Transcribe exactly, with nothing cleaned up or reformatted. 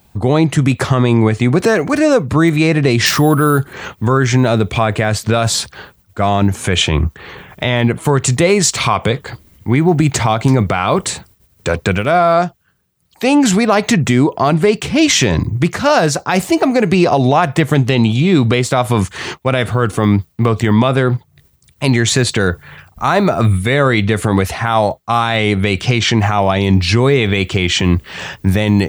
going to be coming with you with a with an abbreviated, a shorter version of the podcast, thus Gone Fishing. And for today's topic, we will be talking about da da da da things we like to do on vacation, because I think I'm going to be a lot different than you based off of what I've heard from both your mother and your sister. I'm very different with how I vacation, how I enjoy a vacation than